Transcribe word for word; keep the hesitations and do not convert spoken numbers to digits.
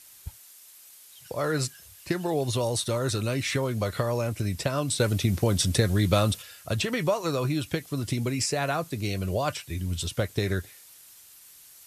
As far as Timberwolves All-Stars, a nice showing by Karl Anthony Towns, seventeen points and ten rebounds. Uh, Jimmy Butler, though, he was picked for the team, but he sat out the game and watched it. He was a spectator.